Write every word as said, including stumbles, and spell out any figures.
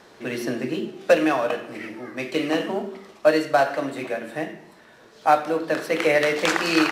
पूरी ज़िंदगी, पर मैं औरत नहीं हूँ, मैं किन्नर हूँ और इस बात का मुझे गर्व है। आप लोग तब से कह रहे थे कि